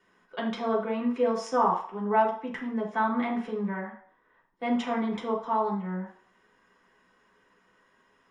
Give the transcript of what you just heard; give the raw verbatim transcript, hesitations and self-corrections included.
until a grain feels soft when rubbed between the thumb and finger, then turn into a colander.